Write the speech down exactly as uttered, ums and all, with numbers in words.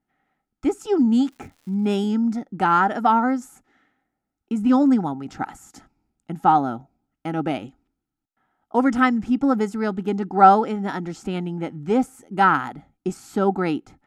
This unique named God of ours is the only one we trust and follow and obey. Over time, the people of Israel begin to grow in the understanding that this God is so great